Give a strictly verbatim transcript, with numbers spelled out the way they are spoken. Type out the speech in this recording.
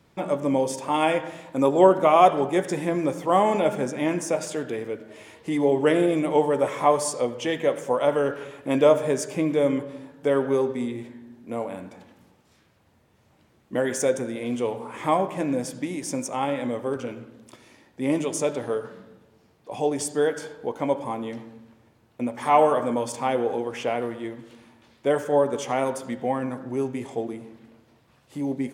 of the Most High, and the Lord God will give to him the throne of his ancestor David. He will reign over the house of Jacob forever, and of his kingdom there will be no end." Mary said to the angel, "How can this be, since I am a virgin?" The angel said to her, "The Holy Spirit will come upon you, and the power of the Most High will overshadow you. Therefore, the child to be born will be holy. He will be